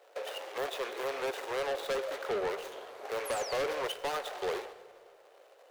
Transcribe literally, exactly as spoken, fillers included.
mentioned in this rental safety course, then by boating responsibly,